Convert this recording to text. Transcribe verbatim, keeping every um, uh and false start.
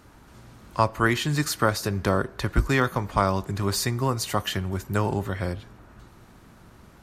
Operations expressed in Dart typically are compiled into a single instruction with no overhead.